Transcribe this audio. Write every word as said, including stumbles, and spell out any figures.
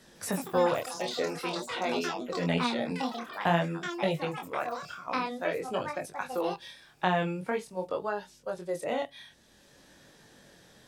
accessible exhibition, so you just pay a donation, um, anything from like a pound, so it's not expensive at all. Um, very small, but worth worth a visit.